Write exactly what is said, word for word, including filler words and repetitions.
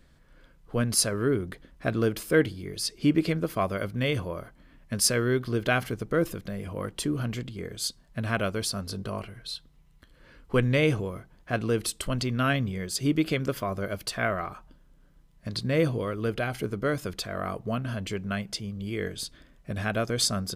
When Serug had lived thirty years, he became the father of Nahor, and Serug lived after the birth of Nahor two hundred years, and had other sons and daughters. When Nahor had lived twenty-nine years, he became the father of Terah. And Nahor lived after the birth of Terah one hundred nineteen years, and had other sons